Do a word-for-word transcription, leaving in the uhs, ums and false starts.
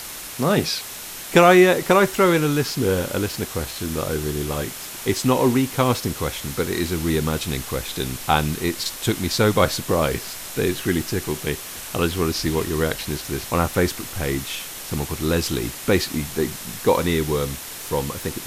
Nice. Can I uh, can I throw in a listener a listener question that I really liked? It's not a recasting question, but it is a reimagining question, and it took me so by surprise that it's really tickled me, and I just want to see what your reaction is to this. On our Facebook page, someone called Leslie, basically they got an earworm from, I think it